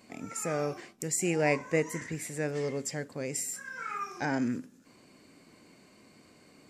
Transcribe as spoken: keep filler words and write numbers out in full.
So you'll see like bits and pieces of a little turquoise um,